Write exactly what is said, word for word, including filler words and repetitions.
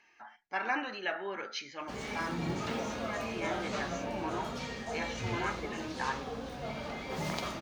Parlando di lavoro, ci sono tantissime aziende che assumono e assumono anche per l'Italia.